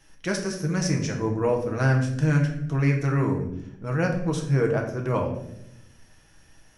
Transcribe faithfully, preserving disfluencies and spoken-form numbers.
Just as the messenger who brought the lamps turned to leave the room, a rap was heard at the door.